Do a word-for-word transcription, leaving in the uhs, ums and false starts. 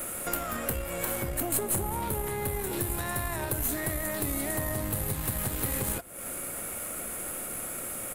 Cause that's all that really matters in the end.